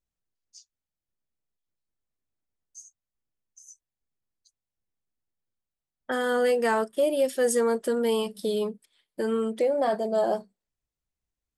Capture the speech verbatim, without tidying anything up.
Ah, legal. Queria fazer uma também aqui. Eu não tenho nada na.